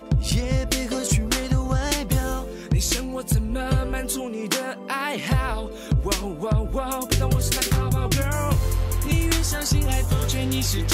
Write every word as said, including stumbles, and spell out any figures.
也别和虚伪的外表，你想我怎么满足你的爱好？哇哇哇！别当我是那个泡泡 girl， 你越相信爱多，却你是。